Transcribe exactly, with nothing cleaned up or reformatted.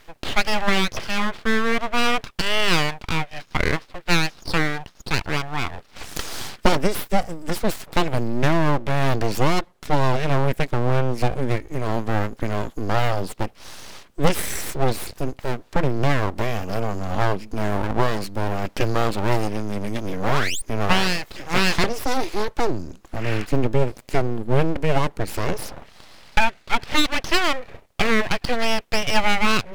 pretty large hail for a little bit, and I just forgot to start one well. Well, this this was kind of a narrow band. Is that, uh, you know, we think of winds, uh, you know, over, you know, miles, but this was a, a pretty narrow band. I don't know how narrow it was, but uh, ten miles away they didn't even get me right, you know. Right, right. How does that happen? I mean, can, you be, can wind be that precise? Uh, I probably can. Uh, actually, the, you know, that